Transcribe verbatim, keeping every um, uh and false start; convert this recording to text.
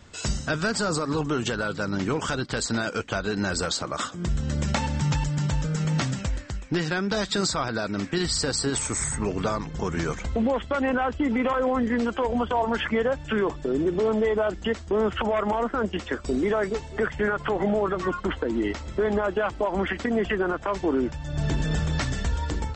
Əvvəlcə azadlıq bölgələrdən yol xəritəsinə ötəri nəzər salaq. Nehrəmdə əkin sahələrinin bir hissəsi susuzluqdan qoruyur. Bu bostan elər ki, bir ay on gündə toxumu salmış yerə su yoxdur. İndi bunun deyilər ki, bunun su varmalısan ki, çıxsın. Bir ay qırx günə toxumu orada qutmuş da yeyir. Ben nəcəh baxmışıq ki, neçə dənə tam qoruyur.